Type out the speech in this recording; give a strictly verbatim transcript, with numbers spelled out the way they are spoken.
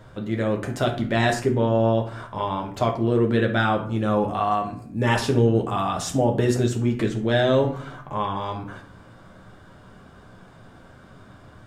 you know, Kentucky basketball, um, talk a little bit about, you know, um, National uh, Small Business Week as well. Um,